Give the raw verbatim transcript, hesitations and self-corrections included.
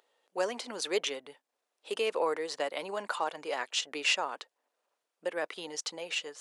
Wellington was rigid. He gave orders that anyone caught in the act should be shot. But Rapine is tenacious.